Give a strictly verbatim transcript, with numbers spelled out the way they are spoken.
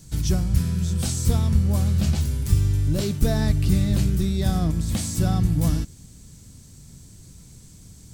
Charms of someone, lay back in the arms of someone.